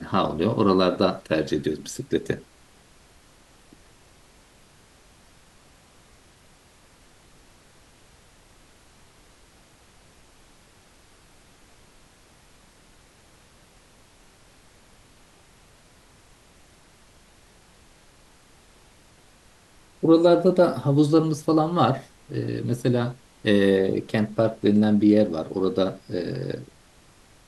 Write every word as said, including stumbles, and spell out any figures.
Ha oluyor. Oralarda tercih ediyoruz bisikleti. Buralarda da havuzlarımız falan var. Ee, mesela e, Kent Park denilen bir yer var. Orada